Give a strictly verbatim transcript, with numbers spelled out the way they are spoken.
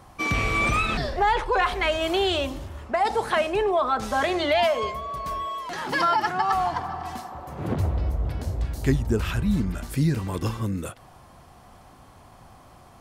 مالكوا يا حنينين؟ بقيتوا خاينين وغدارين ليه؟ مبروك. كيد الحريم في رمضان.